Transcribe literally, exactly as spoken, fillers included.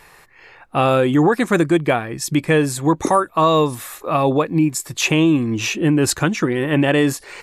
Uh, you're working for the good guys because we're part of uh, what needs to change in this country. And that is